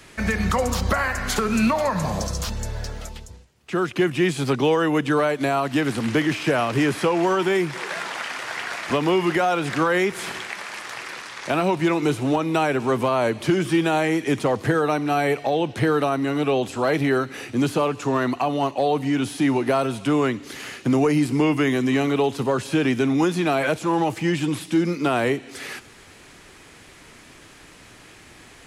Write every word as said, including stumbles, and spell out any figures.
And then goes back to normal. Church, give Jesus the glory, would you, right now? Give him some biggest shout. He is so worthy. The move of God is great. And I hope you don't miss one night of Revive. Tuesday night, it's our Paradigm Night, all of Paradigm Young Adults right here in this auditorium. I want all of you to see what God is doing and the way he's moving in the young adults of our city. Then Wednesday night, that's Normal Fusion Student Night.